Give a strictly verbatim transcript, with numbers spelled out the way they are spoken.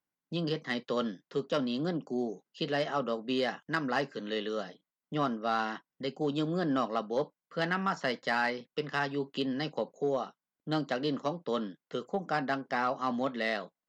ยิ่งเฮ็ดให้ตนถูกเจ้าหนี้เงินกู้คิดไหลเอาดอกเบี้ยนำหลายขึ้นเรื่อยๆย้อนว่าได้กู้ยืมเงินนอกระบบเพื่อนำมาใช้จ่ายเป็นค่าอยู่กินในครอบครัวเนื่องจากดินของตนถูกโครงการดังกล่าวเอาหมดแล้ว